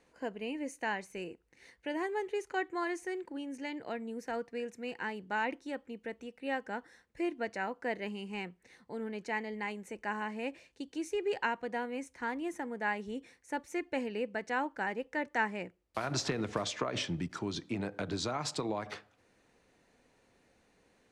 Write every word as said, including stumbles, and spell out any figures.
खबरें विस्तार से। प्रधानमंत्री स्कॉट मॉरिसन क्वींसलैंड और न्यू साउथ वेल्स में आई बाढ़ की अपनी प्रतिक्रिया का फिर बचाव कर रहे हैं। उन्होंने चैनल नाइन से कहा है कि किसी भी आपदा में स्थानीय समुदाय ही सबसे पहले बचाव कार्य करता है। I understand the frustration because in a, a disaster like